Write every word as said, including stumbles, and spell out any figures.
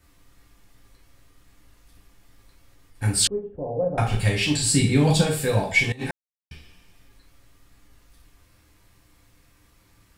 and switch to our web application to see the autofill option in action.